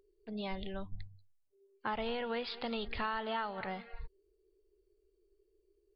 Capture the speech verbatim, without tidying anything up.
Agnello. Arero estene cale aure.